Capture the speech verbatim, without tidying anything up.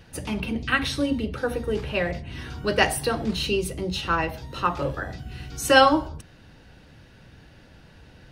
and can actually be perfectly paired with that Stilton cheese and chive popover. So